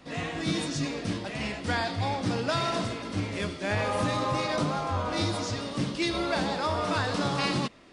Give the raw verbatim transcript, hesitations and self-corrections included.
pleases you, I keep right on my love. If dancing here pleases you, keep right on my love.